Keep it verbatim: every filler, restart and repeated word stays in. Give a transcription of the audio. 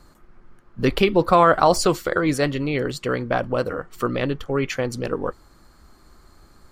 The cable car also ferries engineers during bad weather for mandatory transmitter work.